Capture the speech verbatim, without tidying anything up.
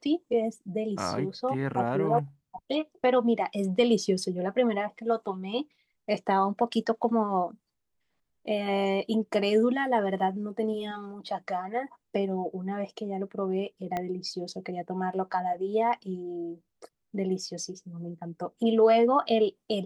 Sí, es Ay, delicioso, qué batido de raro. aguacate, pero mira, es delicioso. Yo la primera vez que lo tomé estaba un poquito como eh, incrédula, la verdad no tenía muchas ganas, pero una vez que ya lo probé era delicioso. Quería tomarlo cada día y deliciosísimo, me encantó. Y luego el